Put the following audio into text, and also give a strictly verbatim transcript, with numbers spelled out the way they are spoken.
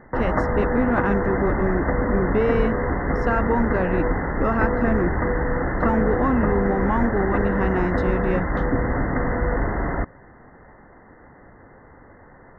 Kate ɓe ɓuri andugo ɗum be Sabon Gari ɗo ha Kano. Kangu on lumo mango woni ha Nigeria.